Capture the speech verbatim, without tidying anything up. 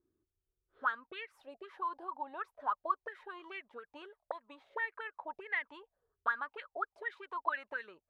হাম্পির স্মৃতিসৌধগুলোর স্থাপত্যশৈলীর জটিল ও বিস্ময়কর খুঁটিনাটি আমাকে উচ্ছ্বসিত করে তোলে।